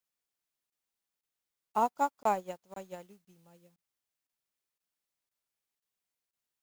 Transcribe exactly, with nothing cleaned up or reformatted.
А какая твоя любимая?